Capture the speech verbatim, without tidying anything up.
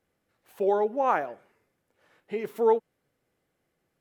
For a while. He, for a